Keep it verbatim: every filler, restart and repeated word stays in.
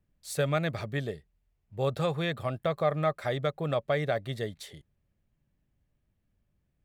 ସେମାନେ ଭାବିଲେ, ବୋଧହୁଏ ଘଂଟକର୍ଣ୍ଣ ଖାଇବାକୁ ନ ପାଇ ରାଗିଯାଇଛି ।